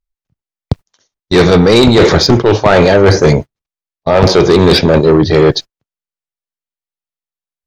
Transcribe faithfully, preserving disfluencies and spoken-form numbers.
You have a mania for simplifying everything, answered the Englishman, irritated.